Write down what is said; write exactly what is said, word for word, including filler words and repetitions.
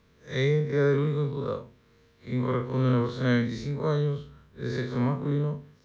e era el único imputado, y corresponde a una persona de veinticinco años, de sexo masculino,